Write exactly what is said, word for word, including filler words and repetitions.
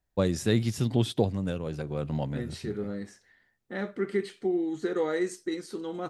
Mas é que vocês não estão se tornando heróis agora no momento, assim. Anti-heróis. É porque, tipo, os heróis pensam numa